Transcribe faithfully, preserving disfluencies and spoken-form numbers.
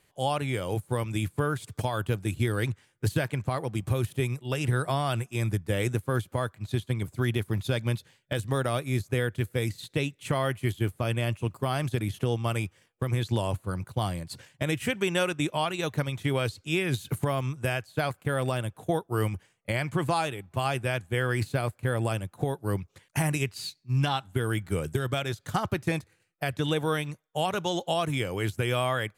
audio from the first part of the hearing. The second part will be posting later on in the day. The first part consisting of three different segments, as Murdaugh is there to face state charges of financial crimes that he stole money from his law firm clients. And it should be noted the audio coming to us is from that South Carolina courtroom and provided by that very South Carolina courtroom. And it's not very good. They're about as competent at delivering audible audio as they are at